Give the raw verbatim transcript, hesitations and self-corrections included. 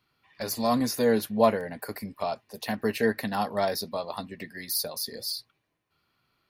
As long as there is water in a cooking pot, the temperature cannot rise above one hundred degrees Celsius.